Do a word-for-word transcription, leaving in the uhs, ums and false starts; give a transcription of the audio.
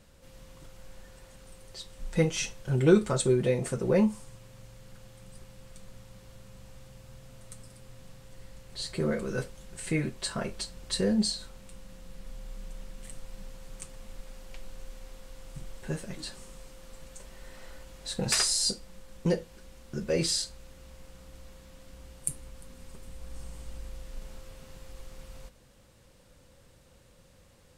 Just pinch and loop as we were doing for the wing. Skewer it with a few tight turns. Perfect. Just going to snip the base.